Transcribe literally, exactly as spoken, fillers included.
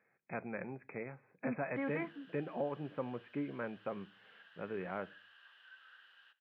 er den andens kaos. Altså at den, den orden, som måske man som, hvad ved jeg,